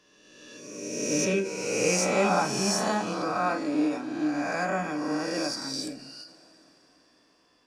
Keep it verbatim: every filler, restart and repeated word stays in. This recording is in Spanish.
Es el, es el bajista y toca batería y me agarran algunas de las canciones.